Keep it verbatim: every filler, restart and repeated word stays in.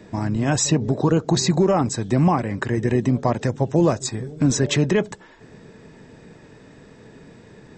Germania se bucură cu siguranță de mare încredere din partea populației, însă ce drept,